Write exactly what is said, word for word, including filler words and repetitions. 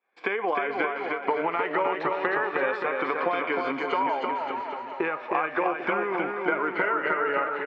stabilized it, but when I go to fare this after the plank is installed, if I go through that repair area,